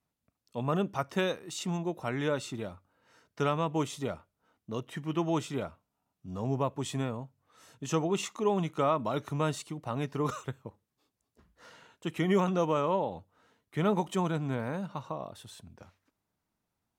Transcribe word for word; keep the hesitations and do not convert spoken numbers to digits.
엄마는 밭에 심은 거 관리하시랴. 드라마 보시랴. 너튜브도 보시랴. 너무 바쁘시네요. 저보고 시끄러우니까 말 그만 시키고 방에 들어가래요. 저 괜히 왔나 봐요. 괜한 걱정을 했네. 하하 하셨습니다.